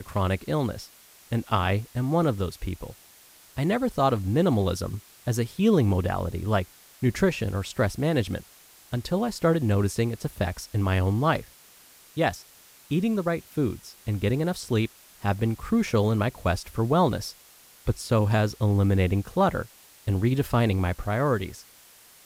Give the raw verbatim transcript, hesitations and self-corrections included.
a chronic illness, and I am one of those people. I never thought of minimalism as a healing modality like nutrition or stress management until I started noticing its effects in my own life. Yes, eating the right foods and getting enough sleep have been crucial in my quest for wellness, but so has eliminating clutter and redefining my priorities.